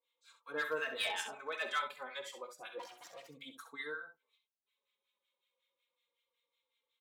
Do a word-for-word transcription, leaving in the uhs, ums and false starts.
whatever that is. Yeah. And the way that John Karen Mitchell looks at it is I can be queer